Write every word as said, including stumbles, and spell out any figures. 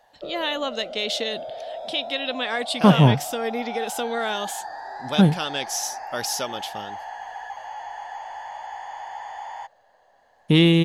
Yeah, I love that gay shit. Can't get it in my Archie uh-huh. comics, so I need to get it somewhere else. Webcomics are so much fun. え